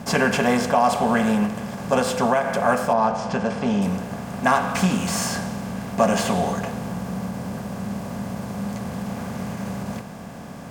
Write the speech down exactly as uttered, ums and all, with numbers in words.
Consider today's gospel reading. Let us direct our thoughts to the theme, not peace, but a sword.